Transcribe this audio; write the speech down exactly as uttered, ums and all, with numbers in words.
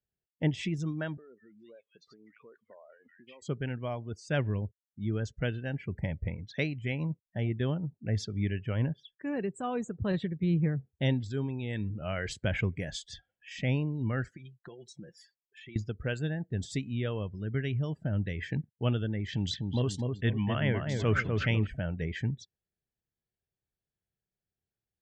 and she's a member of the U S Supreme Court Bar, and she's also been involved with several U S presidential campaigns. Hey, Jane, how you doing? Nice of you to join us. Good. It's always a pleasure to be here. And zooming in, our special guest, Shane Murphy Goldsmith. She's the president and C E O of Liberty Hill Foundation, one of the nation's most, most admired, admired social change foundations.